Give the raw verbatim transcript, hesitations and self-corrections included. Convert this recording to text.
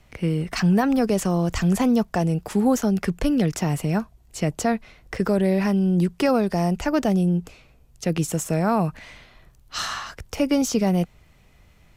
그 강남역에서 당산역 가는 구 호선 급행열차 아세요? 지하철? 그거를 한 육 개월간 타고 다닌 적이 있었어요. 하, 퇴근 시간에